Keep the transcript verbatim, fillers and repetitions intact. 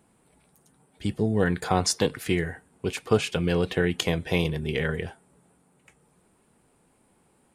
People were in constant fear, which pushed a military campaign in the area.